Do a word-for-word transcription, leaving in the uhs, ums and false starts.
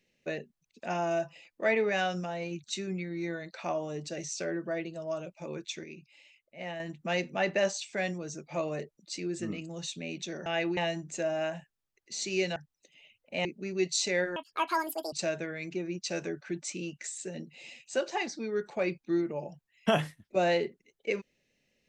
But uh, right around my junior year in college, I started writing a lot of poetry. And my my best friend was a poet. She was an Mm. English major. I and uh, she and I, and we would share our poems with each other and give each other critiques. And sometimes we were quite brutal, but it.